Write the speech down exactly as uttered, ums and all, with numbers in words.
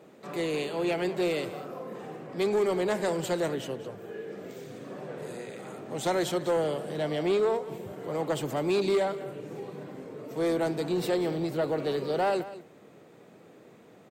Que obviamente vengo un homenaje a González Risotto. Eh, González Risotto era mi amigo, conozco a su familia, fue durante quince años ministro de la Corte Electoral.